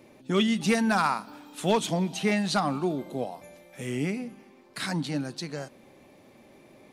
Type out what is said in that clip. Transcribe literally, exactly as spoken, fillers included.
有一天呐、啊，佛从天上路过，哎，看见了这个